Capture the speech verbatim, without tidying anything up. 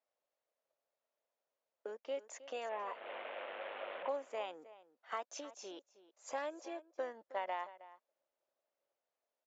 受付は午前はちじさんじゅっぷんから